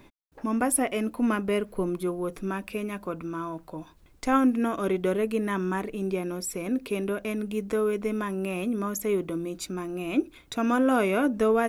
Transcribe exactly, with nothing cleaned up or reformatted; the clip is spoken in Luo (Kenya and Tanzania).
Mombasa en kuma ber kuom jowuoth ma Kenya kod maoko. Taondno oridore gi nam mar Indian Ocean kendo en gi dho wedhe mang'eny ma oseyudo mich mang'eny, to moloyo dho